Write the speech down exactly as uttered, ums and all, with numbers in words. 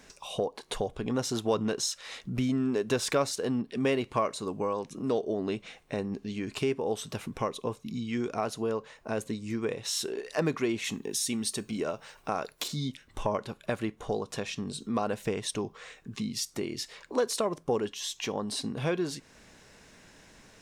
hot topic, and this is one that's been discussed in many parts of the world, not only in the U K but also different parts of the E U as well as the U S. Immigration, it seems to be a, a key part of every politician's manifesto these days. Let's start with Boris Johnson. How does